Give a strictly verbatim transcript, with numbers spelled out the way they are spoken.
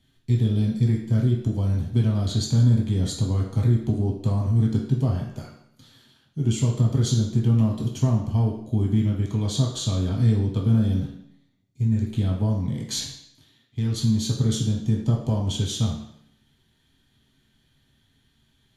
edelleen erittäin riippuvainen venäläisestä energiasta, vaikka riippuvuutta on yritetty vähentää. Yhdysvaltain presidentti Donald Trump haukkui viime viikolla Saksaa ja E U:ta Venäjän energian vangeiksi. Helsingissä presidenttien tapaamisessa